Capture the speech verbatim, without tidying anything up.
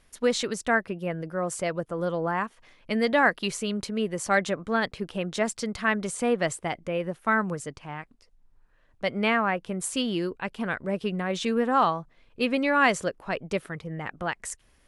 "Wish it was dark again," the girl said with a little laugh. "In the dark you seemed to me the Sergeant Blunt who came just in time to save us that day the farm was attacked. But now I can see you, I cannot recognize you at all. Even your eyes look quite different in that black skin."